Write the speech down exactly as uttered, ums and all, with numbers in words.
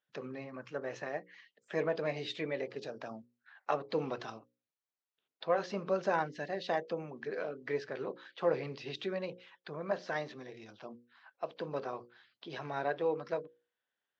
तुमने मतलब ऐसा है, फिर मैं तुम्हें हिस्ट्री में लेके चलता हूँ। अब तुम बताओ। थोड़ा सिंपल सा आंसर है, शायद तुम गेस कर लो। छोड़ो, हिस्ट्री में नहीं, तुम्हें मैं साइंस में लेके चलता हूँ। अब तुम बताओ कि हमारा जो मतलब